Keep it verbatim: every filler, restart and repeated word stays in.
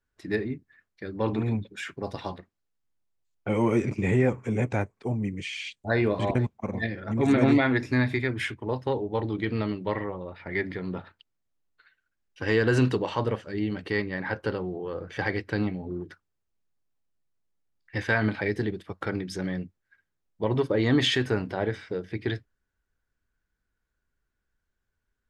ابتدائي. كانت برضو مم. الكيكه بالشوكولاته حمرا. أو اللي هي اللي هي بتاعت امي، مش ايوه مش جايه اه. من بره يعني دي امي بالنسبه امي لي. عملت لنا كيكه بالشوكولاته، وبرضو جبنا من بره حاجات جنبها. فهي لازم تبقى حاضره في اي مكان، يعني حتى لو في حاجات تانية موجوده. هي فعلا من الحاجات اللي بتفكرني بزمان. برضو في ايام الشتاء، انت عارف فكره